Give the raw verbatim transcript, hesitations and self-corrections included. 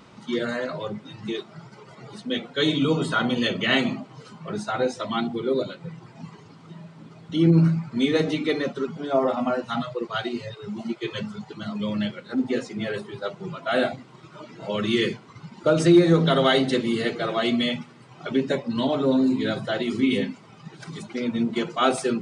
किया है और इनके इसमें कई लोग शामिल हैं, गैंग, और सारे सामान को लोग अलग है। टीम नीरज जी के नेतृत्व में और हमारे थाना प्रभारी है रवि जी के नेतृत्व में हम लोगों ने गठन किया, सीनियर एसपी साहब को बताया, और ये कल से ये जो कार्रवाई चली है, कार्रवाई में अभी तक नौ लोगों की गिरफ्तारी हुई है, जितने दिन के पास से